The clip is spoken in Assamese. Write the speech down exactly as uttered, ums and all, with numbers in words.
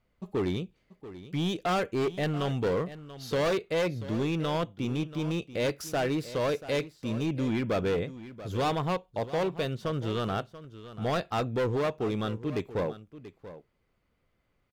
কৰি P R A N number ছয় এক দুই ন তিনি তিনি এক চাৰি ছয় এক তিনি দুই ৰ বাবে যোৱা মাহত অটল পেঞ্চন যোজনাত মই আগবঢ়োৱা পৰিমাণটো দেখুৱাওক।